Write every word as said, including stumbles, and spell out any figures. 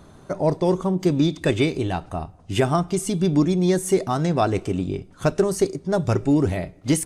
और तोरखम के बीच का ये इलाका यहाँ किसी भी बुरी नीयत से आने वाले के लिए खतरों से इतना भरपूर है जिस